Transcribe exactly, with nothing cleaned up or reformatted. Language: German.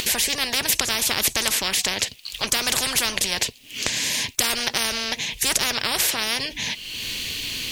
die verschiedenen Lebensbereiche als Bälle vorstellt und damit rumjongliert, dann ähm, wird einem auffallen,